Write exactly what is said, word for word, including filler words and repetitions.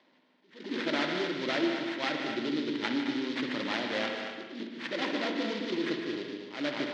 खराबी और बुराई कुफार के दिलों में बिठाने के लिए उनसे फरमाया गया इस तरह की बातें मुमकिन हो सकती है। हालांकि